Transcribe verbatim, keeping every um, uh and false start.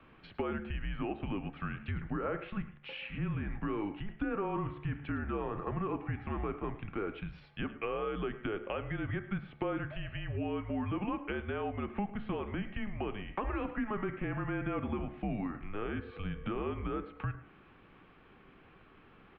Spider T V's also level three. Dude, we're actually chilling, bro. Keep that auto skip turned on. I'm gonna upgrade some of my pumpkin patches. Yep, I like that. I'm gonna get this Spider T V one more level up, and now I'm gonna focus on making money. I'm gonna upgrade my mech cameraman now to level four. Nicely done. That's pretty...